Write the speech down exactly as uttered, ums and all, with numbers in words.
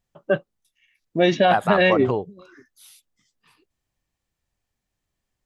ไม่ใช่แต่สามคนถูก